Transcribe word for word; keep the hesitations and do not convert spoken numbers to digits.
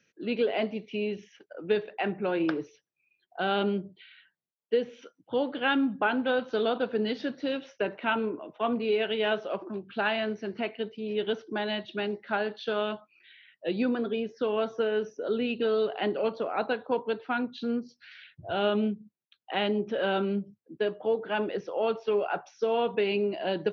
legal entities with employees. Um, this program bundles a lot of initiatives that come from the areas of compliance, integrity, risk management, culture, uh, human resources, legal, and also other corporate functions. Um, and um, the program is also absorbing uh, the